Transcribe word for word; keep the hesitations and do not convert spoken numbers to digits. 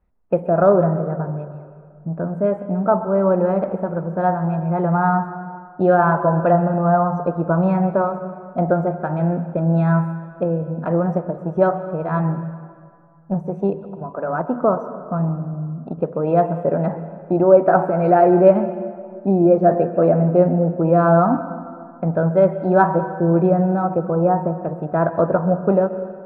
que cerró durante la pandemia. Entonces nunca pude volver, esa profesora también era lo más, iba comprando nuevos equipamientos, entonces también tenías eh, algunos ejercicios que eran, no sé si como acrobáticos, con, y que podías hacer unas piruetas en el aire, y ella te, obviamente muy cuidado, entonces ibas descubriendo que podías ejercitar otros músculos